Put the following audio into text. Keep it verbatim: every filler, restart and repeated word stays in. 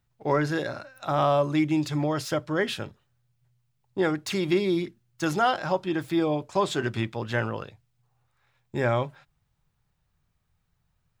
Or is it uh, leading to more separation? You know, T V does not help you to feel closer to people generally, you know.